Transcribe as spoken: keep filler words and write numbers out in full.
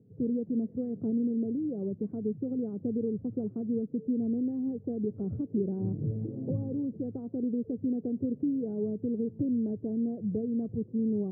سورية مشروع قانون المالية، واتحاد الشغل يعتبر الفصل الحادي والستين منه سابقة خطيرة. وروسيا تعترض سفينة تركية وتلغي قمة بين بوتين و